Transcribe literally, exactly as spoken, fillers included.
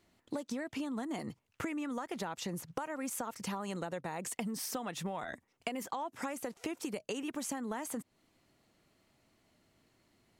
Like European linen, premium luggage options, buttery soft Italian leather bags, and so much more. And is all priced at fifty to eighty percent less than...